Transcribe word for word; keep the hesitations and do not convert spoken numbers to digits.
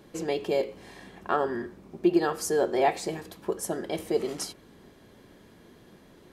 Make it um, big enough so that they actually have to put some effort into